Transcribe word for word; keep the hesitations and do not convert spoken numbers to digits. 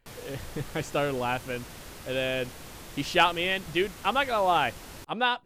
I started laughing, and then he shot me in. Dude, I'm not gonna lie. I'm not